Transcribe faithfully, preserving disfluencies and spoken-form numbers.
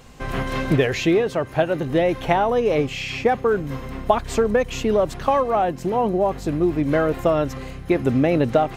There she is, our pet of the day, Callie, a shepherd boxer mix. She loves car rides, long walks, and movie marathons. Give the Maine Adopt